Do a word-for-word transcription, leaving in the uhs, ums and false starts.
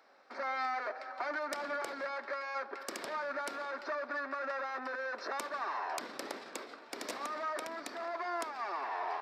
अनुदान लियाकत अनुदान चौधरी मैदान छावा